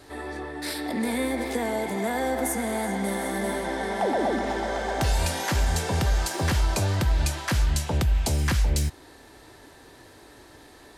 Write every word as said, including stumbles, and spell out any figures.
I never thought the love was enough.